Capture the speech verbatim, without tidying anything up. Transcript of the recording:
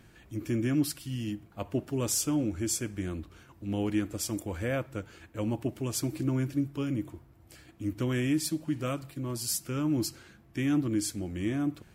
Entendemos que a população recebendo uma orientação correta é uma população que não entra em pânico. Então é esse o cuidado que nós estamos tendo nesse momento.